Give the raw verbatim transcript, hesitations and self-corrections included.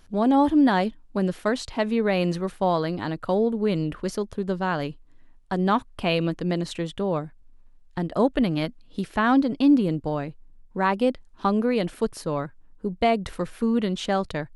One autumn night, when the first heavy rains were falling and a cold wind whistled through the valley, a knock came at the minister's door, and opening it, he found an Indian boy, ragged, hungry, and footsore, who begged for food and shelter,